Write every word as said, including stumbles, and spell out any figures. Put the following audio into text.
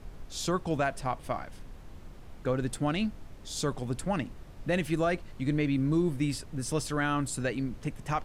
circle that top five. Go to the twenty, circle the twenty. Then if you like, you can maybe move these this list around so that you take the top